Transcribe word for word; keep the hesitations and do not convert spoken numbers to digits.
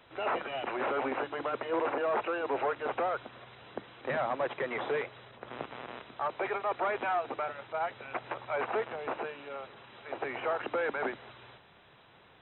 Nothing yet. We said we think we might be able to see Australia before it gets dark. Yeah, how much can you see? I'm picking it up right now, as a matter of fact. I think I see, uh, I see Sharks Bay, maybe.